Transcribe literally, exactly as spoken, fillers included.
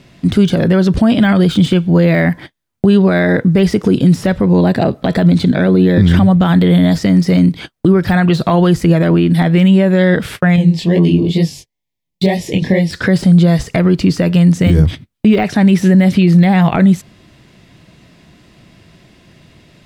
to each other. There was a point in our relationship where we were basically inseparable, like I, like I mentioned earlier, mm-hmm. trauma bonded in essence. And we were kind of just always together. We didn't have any other friends, really. It was just Jess and Chris, Chris and Jess every two seconds. And yeah. you ask my nieces and nephews now, our nieces